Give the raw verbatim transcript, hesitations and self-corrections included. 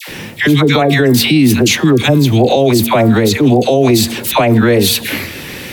Here's what God guarantees, that true repentance will always find grace. It will always find grace.